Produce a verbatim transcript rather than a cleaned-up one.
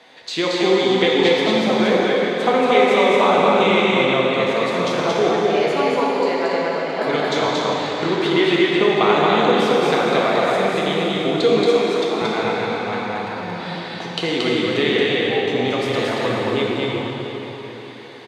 지역구 이백오십삼 석을 서른 개에서 사십 개의 영역에서 선출하고 예선서 문제가 되거든요. 그렇죠. 그리고 비례대표 사십칠 석은 아까 말씀드린 이 오점을 통해서 전환하는 국회의원님들 국민으로서 대상권 논의